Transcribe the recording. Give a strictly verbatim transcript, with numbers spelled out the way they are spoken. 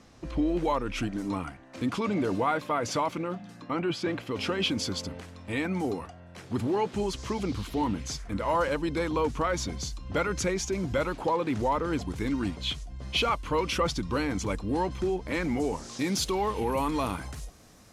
Pool water treatment line, including their Wi-Fi softener, under-sink filtration system, and more. With Whirlpool's proven performance and our everyday low prices, better tasting, better quality water is within reach. Shop pro-trusted brands like Whirlpool and more, in-store or online.